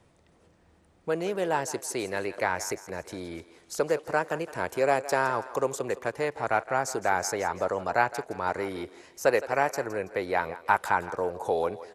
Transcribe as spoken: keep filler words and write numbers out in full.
วันนี้เวลา สิบสี่นาฬิกาสิบนาทีสมเด็จพระกนิษฐาธิราชเจ้ากรมสมเด็จพระเทพรัตนราชสุดาสยามบรมราชกุมารีเสด็จพระราชดำเนินไปยังอาคารโรงโขน